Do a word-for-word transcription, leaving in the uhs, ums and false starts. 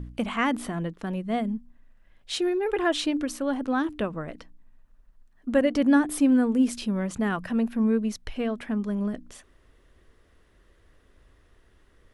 It had sounded funny then. She remembered how she and Priscilla had laughed over it. But it did not seem in the least humorous now, coming from Ruby's pale, trembling lips.